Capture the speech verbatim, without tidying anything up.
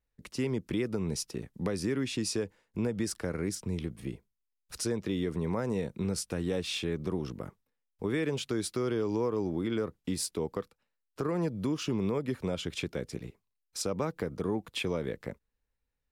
к теме преданности, базирующейся на бескорыстной любви. В центре ее внимания настоящая дружба. Уверен, что история Лорел Уиллер и Стокарт тронет души многих наших читателей. Собака — друг человека.